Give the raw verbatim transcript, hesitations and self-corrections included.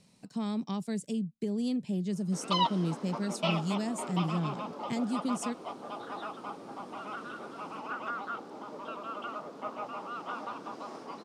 dot com offers a billion pages of historical newspapers from the U S and beyond, and you can search...